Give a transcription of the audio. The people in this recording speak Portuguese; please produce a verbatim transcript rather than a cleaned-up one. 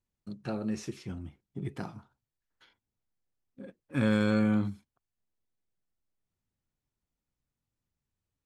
Tava nesse filme. Ele tava. É,